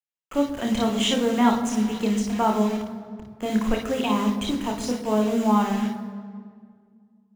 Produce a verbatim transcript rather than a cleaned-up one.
Cook until the sugar melts and begins to bubble. Then quickly add two cups of boiling water.